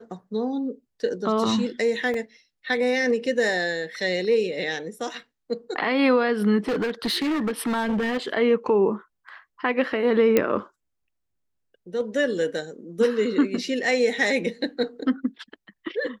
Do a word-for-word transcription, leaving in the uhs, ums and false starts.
أطنان تقدر اه تشيل أي حاجة. حاجة يعني كده خيالية يعني، صح؟ اي وزن تقدر تشيله بس ما عندهاش اي قوة. حاجة خيالية اه. ده الظل، ده الظل يشيل أي حاجة.